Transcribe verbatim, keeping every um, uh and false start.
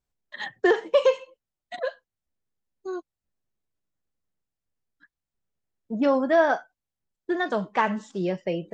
对，有的是那种干洗的肥皂。